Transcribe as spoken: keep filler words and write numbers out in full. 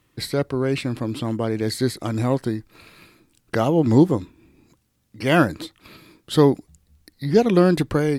separation from somebody that's just unhealthy, God will move them. Guaranteed. So you got to learn to pray